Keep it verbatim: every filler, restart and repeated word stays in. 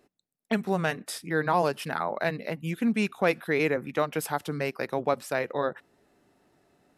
implement your knowledge now, and and you can be quite creative. You don't just have to make like a website or